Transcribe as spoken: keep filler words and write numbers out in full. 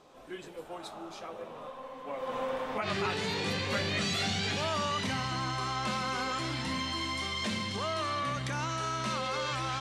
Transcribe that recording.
Losing your voice for all shouting. Well, well, well,